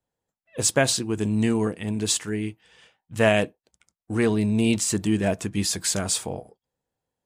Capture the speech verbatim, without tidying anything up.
especially with a newer industry that really needs to do that to be successful.